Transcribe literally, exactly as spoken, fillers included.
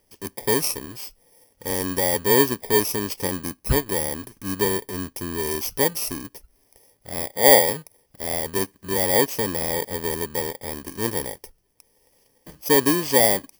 equations, and uh, those equations can be programmed either into a spreadsheet uh, or uh, they, they are also now available on the internet. So these uh,